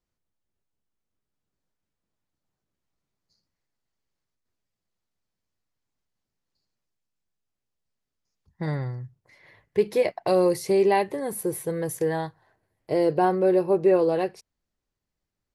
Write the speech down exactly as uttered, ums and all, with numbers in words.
Hmm. Peki o şeylerde nasılsın mesela? Ee, ben böyle hobi olarak